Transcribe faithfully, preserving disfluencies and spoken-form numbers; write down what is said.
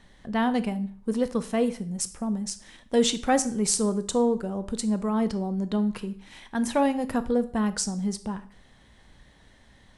Down again, with little faith in this promise, though she presently saw the tall girl putting a bridle on the donkey and throwing a couple of bags on his back.